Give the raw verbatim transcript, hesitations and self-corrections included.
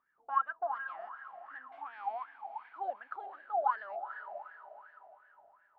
แล้วก็ตัวเนี้ยมันแพ้ผื่นมันขึ้นทั้งตัวเลย